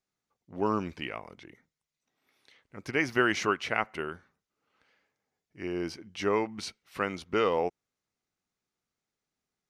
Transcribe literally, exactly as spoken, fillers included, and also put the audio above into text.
worm theology. Now, today's very short chapter is Job's friend's bill.